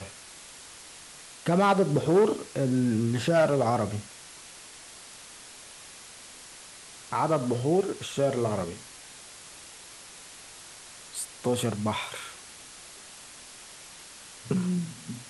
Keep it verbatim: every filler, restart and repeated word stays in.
كم عدد بحور الشعر العربي؟ عدد بحور الشعر العربي ستاشر بحر.